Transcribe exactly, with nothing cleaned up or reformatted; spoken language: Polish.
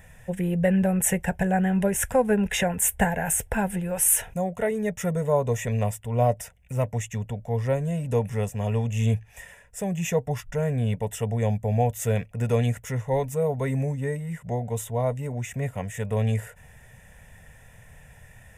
mówi będący kapelanem wojskowym ksiądz Taras Pawlios. Na Ukrainie przebywa od osiemnastu lat. Zapuścił tu korzenie i dobrze zna ludzi. Są dziś opuszczeni i potrzebują pomocy. Gdy do nich przychodzę, obejmuję ich, błogosławię, uśmiecham się do nich.